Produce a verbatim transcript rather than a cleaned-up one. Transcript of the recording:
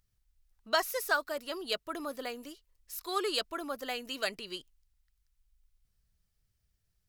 Bus సౌకర్యం ఎప్పుడు మొదలైంది, స్కూలు ఎప్పుడు మొదలైంది వంటివి.